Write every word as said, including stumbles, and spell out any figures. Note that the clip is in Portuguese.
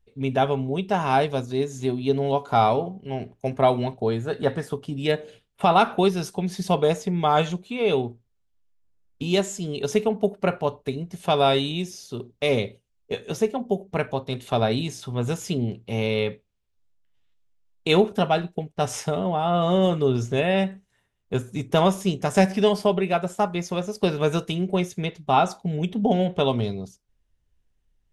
Me dava muita raiva, às vezes eu ia num local, num- comprar alguma coisa, e a pessoa queria falar coisas como se soubesse mais do que eu. E assim, eu sei que é um pouco prepotente falar isso. É, eu, eu sei que é um pouco prepotente falar isso, mas assim, é, eu trabalho em computação há anos, né? Eu- então, assim, tá certo que não sou obrigado a saber sobre essas coisas, mas eu tenho um conhecimento básico muito bom, pelo menos.